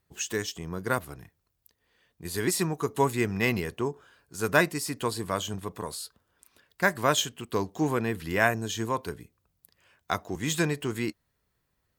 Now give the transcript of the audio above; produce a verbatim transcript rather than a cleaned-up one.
въобще ще има грабване. Независимо какво ви е мнението, задайте си този важен въпрос. Как вашето тълкуване влияе на живота ви? Ако виждането ви